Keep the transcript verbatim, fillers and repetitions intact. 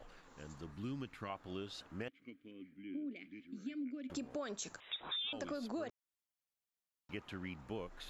And the blue metropolis. Пуля. Ем горький пончик. Такой горький. Get to read books.